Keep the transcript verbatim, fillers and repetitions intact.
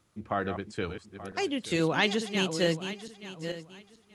part of it too. I do too. I just need to. I just need to.